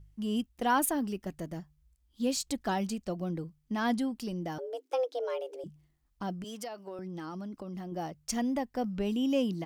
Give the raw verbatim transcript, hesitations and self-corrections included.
ಗಿ ತ್ರಾಸಾಗ್ಲಿಕತ್ತದ. ಎಷ್ಟ್ ಕಾಳ್ಜಿ ತೊಗೊಂಡು ನಾಜೂಕ್ಲಿಂದ ಬಿತ್ತಣಿಕಿ ಮಾಡಿದ್ವಿ, ಆ ಬೀಜಾಗೊಳ್ ನಾವನ್ಕೊಂಡ್ಹಂಗ ಛಂದಕ್ಕ ಬೆಳೀಲೇ ಇಲ್ಲ.